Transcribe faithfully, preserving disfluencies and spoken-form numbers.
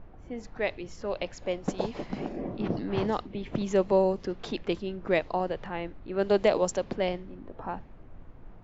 since Grab is so expensive it may not be feasible to keep taking Grab all the time even though that was the plan in the past